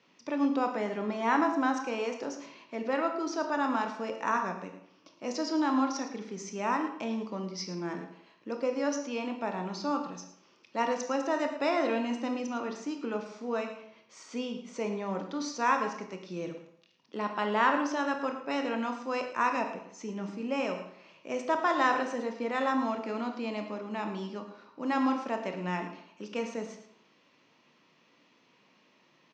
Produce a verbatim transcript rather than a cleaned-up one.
Preguntó a Pedro, ¿me amas más que estos? El verbo que usó para amar fue ágape. Esto es un amor sacrificial e incondicional, lo que Dios tiene para nosotros. La respuesta de Pedro en este mismo versículo fue, sí, Señor, tú sabes que te quiero. La palabra usada por Pedro no fue ágape, sino fileo. Esta palabra se refiere al amor que uno tiene por un amigo, un amor fraternal, el que se